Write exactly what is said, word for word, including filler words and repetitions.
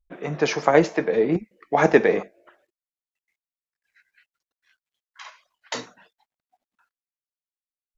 انت شوف عايز تبقى ايه وهتبقى ايه.